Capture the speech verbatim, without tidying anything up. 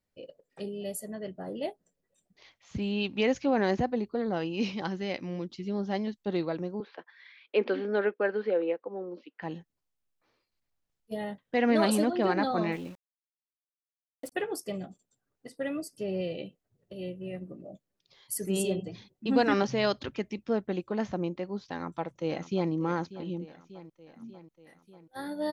eh, en la escena del baile. Sí, vieres que bueno, esa película la vi hace muchísimos años, pero igual me gusta. Entonces no recuerdo si había como musical, Ya. pero me No, imagino que según yo van a no. ponerle. Esperemos que no. Esperemos que eh, digan como Sí, suficiente. y bueno, no sé, otro, ¿qué tipo de películas también te gustan, aparte así animadas, por ejemplo?